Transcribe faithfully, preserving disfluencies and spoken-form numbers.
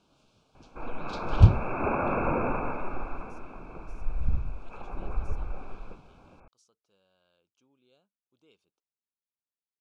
قصة جوليا وديفيد.